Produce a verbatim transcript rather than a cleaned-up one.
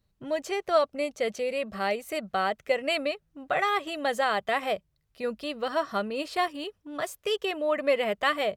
मुझे तो अपने चचेरे भाई से बात करने में बड़ा ही मज़ा आता है क्योंकि वह हमेशा ही मस्ती के मूड में रहता है।